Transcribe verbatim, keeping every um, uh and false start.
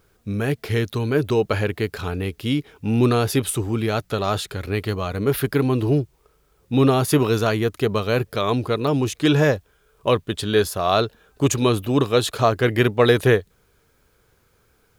میں کھیتوں میں دوپہر کے کھانے کی مناسب سہولیات تلاش کرنے کے بارے میں فکر مند ہوں۔ مناسب غذائیت کے بغیر کام کرنا مشکل ہے، اور پچھلے سال کچھ مزدور غش کھا کر گر پڑے تھے۔